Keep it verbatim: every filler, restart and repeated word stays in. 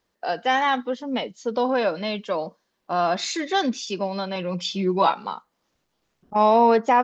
呃，加拿大不是每次都会有那种呃市政提供的那种体育馆吗？哦，加